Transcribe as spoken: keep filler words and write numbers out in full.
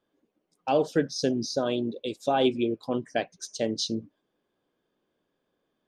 Alfredsson signed a five-year contract extension.